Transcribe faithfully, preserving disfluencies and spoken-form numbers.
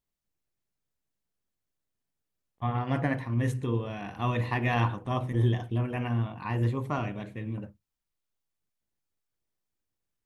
أنا عامة اتحمست، وأول حاجة أحطها في الأفلام اللي أنا عايز أشوفها هيبقى الفيلم ده.